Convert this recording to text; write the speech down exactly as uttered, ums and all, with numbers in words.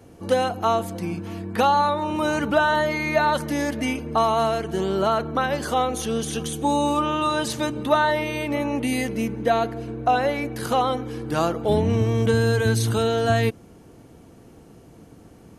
Af die kamer bly agter die aarde, laat my gaan soos ek spoorloos verdwyn en deur die dak uitgaan, daaronder is gelyk